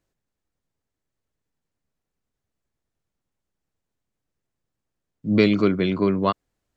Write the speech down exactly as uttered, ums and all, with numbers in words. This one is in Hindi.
बिल्कुल, बिल्कुल। वहाँ